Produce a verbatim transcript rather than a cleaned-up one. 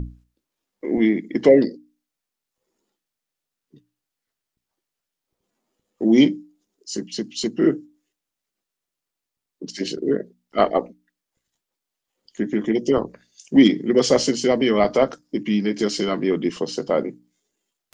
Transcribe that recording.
Oui. Et toi, oui, c'est c'est- c'est peu. C'est- c'est- ouais. Ah, ah, que, que, que l'Inter. Oui, le Barça, c'est c'est la meilleure attaque, et puis l'Inter, c'est la meilleure défense cette année.